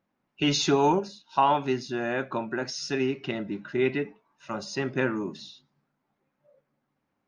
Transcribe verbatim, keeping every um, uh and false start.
He shows how visual complexity can be created from simple rules.